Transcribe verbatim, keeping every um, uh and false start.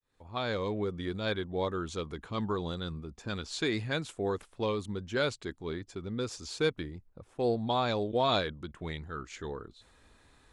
Ohio, with the united waters of the Cumberland and the Tennessee, henceforth flows majestically to the Mississippi, a full mile wide between her shores.